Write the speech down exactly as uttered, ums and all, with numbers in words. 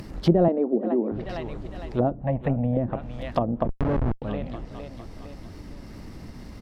คิดอะไรในหัวอยู่แล้วในซีนนี้ครับตอนตอนเริ่มเล่น